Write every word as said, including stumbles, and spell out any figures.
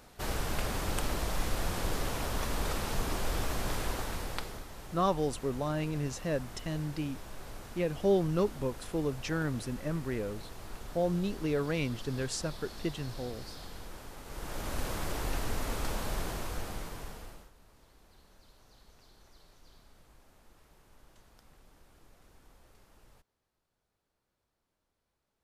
Novels were lying in his head ten deep. He had whole notebooks full of germs and embryos, all neatly arranged in their separate pigeonholes.